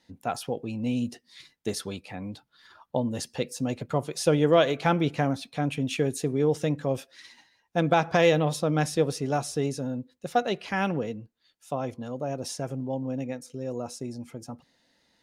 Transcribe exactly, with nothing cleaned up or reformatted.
That's what we need this weekend on this pick to make a profit. So you're right, it can be counter, counterintuitive. We all think of Mbappe and also Messi, obviously, last season. The fact they can win five nil, they had a seven one win against Lille last season, for example.